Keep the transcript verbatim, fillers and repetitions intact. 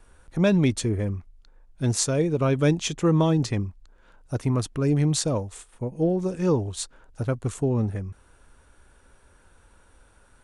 Commend me to him, and say that I venture to remind him that he must blame himself for all the ills that have befallen him.